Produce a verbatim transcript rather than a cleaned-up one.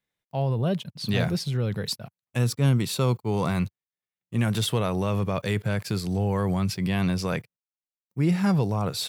all the legends. Yeah. Like, this is really great stuff. It's going to be so cool. And, you know, just what I love about Apex's lore, once again, is like, we have a lot of